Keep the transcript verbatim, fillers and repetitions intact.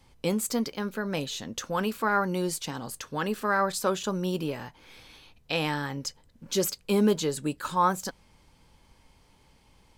instant information, twenty-four hour news channels, twenty-four hour social media, and just images we constantly